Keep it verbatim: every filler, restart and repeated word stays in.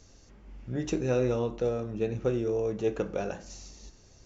Richard Eric Holttum Jennifer Yeo Jacob Ballas